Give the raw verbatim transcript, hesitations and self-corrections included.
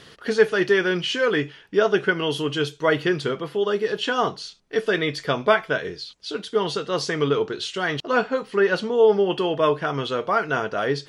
Because if they do, then surely the other criminals will just break into it before they get a chance. If they need to come back, that is. So to be honest, that does seem a little bit strange. Although hopefully, as more and more doorbell cameras are about nowadays,